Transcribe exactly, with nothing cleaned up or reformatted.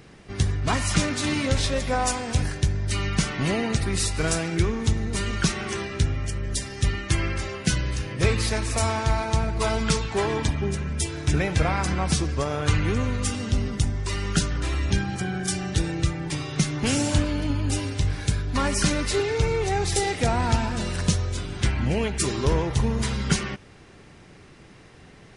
Mas se um dia eu chegar muito estranho, deixe essa água no corpo lembrar nosso banho. Hum, mas se um dia eu chegar muito louco,